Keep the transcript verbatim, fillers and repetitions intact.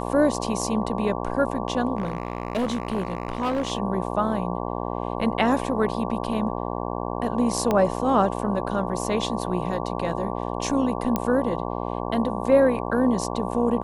first he seemed to be a perfect gentleman, educated, polished, and refined, and afterward he became, at least so I thought from the conversations we had together, truly converted, and a very earnest, devoted